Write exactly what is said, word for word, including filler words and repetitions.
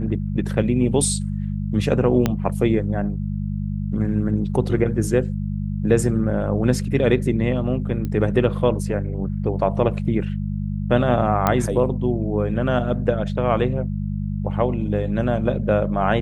بت- بتخليني بص مش قادر اقوم حرفيا يعني، من من كتر جلد الذات. لازم آه، وناس كتير قالت لي ان هي ممكن تبهدلك خالص يعني وت- وتعطلك كتير. فانا دي عايز حقيقة. برضو ان انا ابدا اشتغل عليها، واحاول ان انا لا ده مع